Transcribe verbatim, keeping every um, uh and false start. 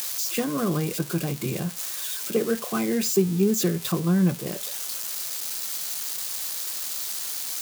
It's generally a good idea, but it requires the user to learn a bit.